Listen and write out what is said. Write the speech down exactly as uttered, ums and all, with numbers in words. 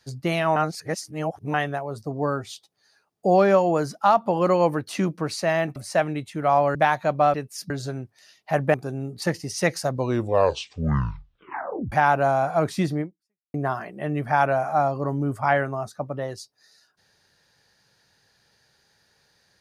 down. That was the worst. Oil was up a little over two percent, seventy-two dollars, back above its and had been in sixty-six, I believe, last week. Had a, oh, excuse me, nine, and you've had a, a little move higher in the last couple of days.